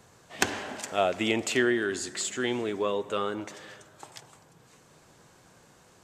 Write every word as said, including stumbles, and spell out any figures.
Uh, the interior is extremely well done.